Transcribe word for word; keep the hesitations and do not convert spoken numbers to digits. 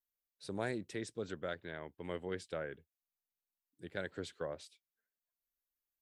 So my taste buds are back now, but my voice died. They kind of crisscrossed.